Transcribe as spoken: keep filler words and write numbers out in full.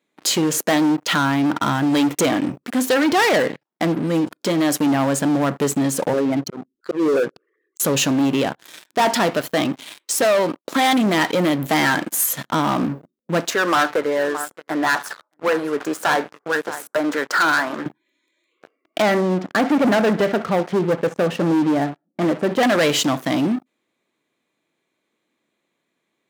to spend time on LinkedIn because they're retired. And LinkedIn, as we know, is a more business-oriented career social media, that type of thing. So planning that in advance, um, what your market is, and that's where you would decide where to spend your time. And I think another difficulty with the social media, and it's a generational thing,